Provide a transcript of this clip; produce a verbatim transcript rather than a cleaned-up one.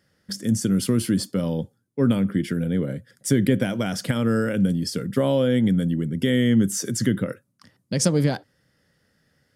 instant or sorcery spell, or non-creature in any way, to get that last counter, and then you start drawing, and then you win the game. It's it's a good card. Next up, we've got